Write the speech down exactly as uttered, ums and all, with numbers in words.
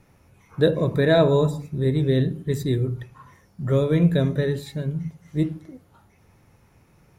The opera was very well received, drawing comparisons with